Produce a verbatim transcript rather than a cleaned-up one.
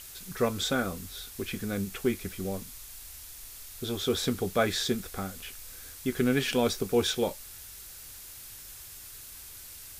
drum sounds, which you can then tweak if you want. There's also a simple bass synth patch. You can initialize the voice slot